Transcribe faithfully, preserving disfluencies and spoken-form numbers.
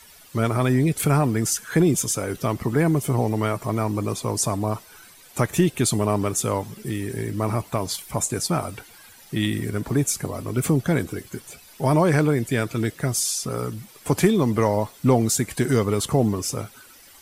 Men han är ju inget förhandlingsgeni så att säga, utan problemet för honom är att han använder sig av samma taktiker som man använder sig av i Manhattans fastighetsvärld, i den politiska världen, och det funkar inte riktigt. Och han har ju heller inte egentligen lyckats eh, få till någon bra långsiktig överenskommelse